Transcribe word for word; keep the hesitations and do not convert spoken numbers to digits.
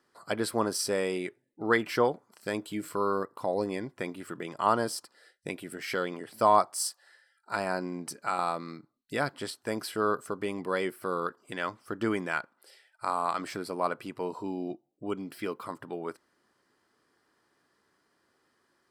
I just want to say, Rachel, thank you for calling in. Thank you for being honest. Thank you for sharing your thoughts. And um, yeah, just thanks for, for being brave for, you know, for doing that. Uh, I'm sure there's a lot of people who wouldn't feel comfortable with